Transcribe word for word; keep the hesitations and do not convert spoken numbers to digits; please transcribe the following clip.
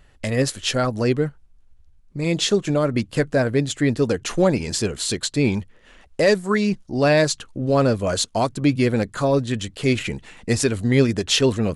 And as for child labor, man, children ought to be kept out of industry until they're twenty instead of sixteen. Every last one of us ought to be given a college education instead of merely the children of